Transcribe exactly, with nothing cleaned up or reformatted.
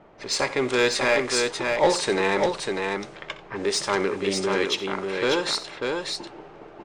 For second vertex, vertex Alt and M, Alt and M, and this time it will be merge back first, first.